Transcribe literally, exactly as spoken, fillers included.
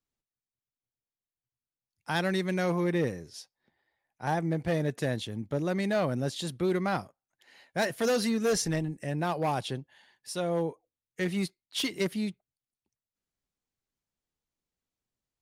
I don't even know who it is. I haven't been paying attention, but let me know and let's just boot him out. Uh, for those of you listening and not watching, so if you if you